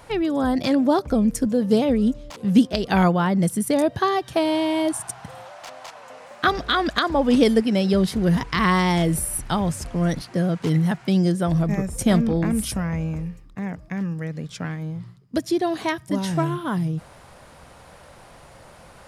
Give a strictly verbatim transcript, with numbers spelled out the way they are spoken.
Hey everyone, and welcome to the very V A R Y Necessary podcast. I'm I'm I'm over here looking at Yosha with her eyes all scrunched up and her fingers on her yes, temples. I'm, I'm trying. I, I'm really trying. But you don't have to Why? try.